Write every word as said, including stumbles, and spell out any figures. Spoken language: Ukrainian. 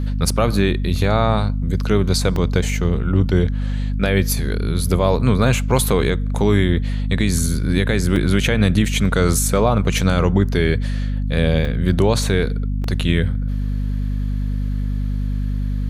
Насправді, я відкрив для себе те, що люди навіть здавали, ну, знаєш, просто як коли якийсь, якась звичайна дівчинка з села починає робити е, відоси такі